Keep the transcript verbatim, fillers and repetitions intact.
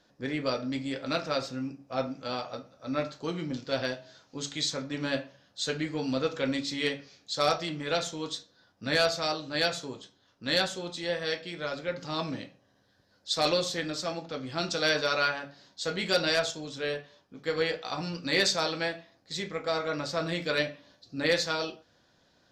गरीब आदमी की अनर्थ आश्रम अनर्थ कोई भी मिलता है उसकी सर्दी में सभी को मदद करनी चाहिए। साथ ही मेरा सोच, नया साल नया सोच, नया सोच यह है कि राजगढ़ धाम में सालों से नशा मुक्त अभियान चलाया जा रहा है। सभी का नया सोच रहे कि भाई हम नए साल में किसी प्रकार का नशा नहीं करें। नए साल